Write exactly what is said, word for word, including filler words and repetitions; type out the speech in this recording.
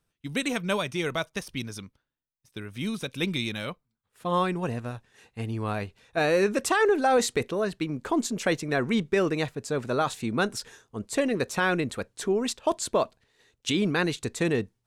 You really have no idea about thespianism. It's the reviews that linger, you know. Fine, whatever. Anyway, uh, the town of Lower Spittle has been concentrating their rebuilding efforts over the last few months on turning the town into a tourist hotspot. Jean managed to turn her